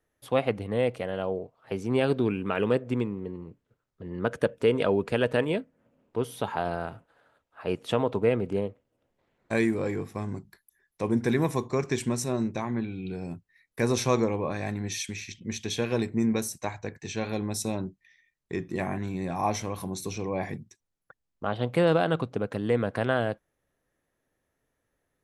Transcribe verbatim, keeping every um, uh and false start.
واحد هناك، يعني لو عايزين ياخدوا المعلومات دي من من من مكتب تاني او وكالة تانية، بص ح... هيتشمطوا جامد يعني. ايوه ايوه فاهمك. طب انت ليه ما فكرتش مثلا تعمل آه، كذا شجرة بقى؟ يعني مش مش مش تشغل اتنين بس تحتك، تشغل مثلا ات- يعني عشرة خمستاشر واحد. ما عشان كده بقى انا كنت بكلمك انا